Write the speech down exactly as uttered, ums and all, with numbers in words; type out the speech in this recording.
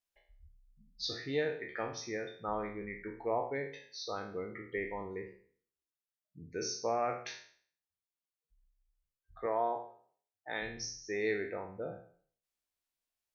So here it comes here. Now you need to crop it, so I'm going to take only this part, crop and save it on the